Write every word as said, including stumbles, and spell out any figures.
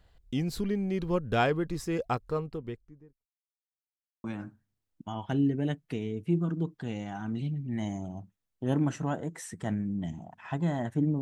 ইনসুলিন নির্ভর ডায়াবেটিসে আক্রান্ত ব্যক্তিদের يعني ما هو خلي بالك، آه، في برضك آه، عاملين آه، غير مشروع اكس كان آه، حاجة فيلم